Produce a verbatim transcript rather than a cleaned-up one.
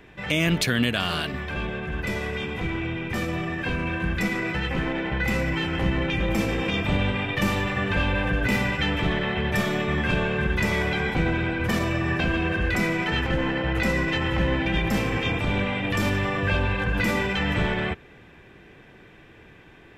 and turn it on.